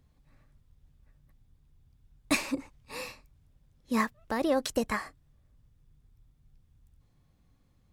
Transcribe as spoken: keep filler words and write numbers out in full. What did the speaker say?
やっぱり起きてた。